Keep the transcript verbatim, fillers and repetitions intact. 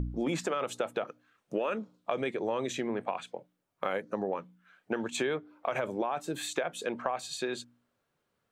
least amount of stuff done. One, I would make it long as humanly possible. All right, number one. Number two, I would have lots of steps and processes